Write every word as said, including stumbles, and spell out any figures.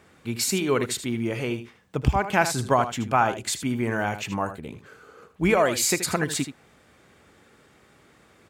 C E O at Expedia. Hey, the podcast is brought to you by Expedia Interaction Marketing. We are a six hundred seat